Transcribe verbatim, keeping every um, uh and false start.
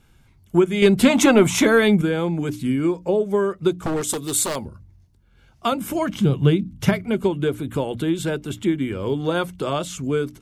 with the intention of sharing them with you over the course of the summer. Unfortunately, technical difficulties at the studio left us with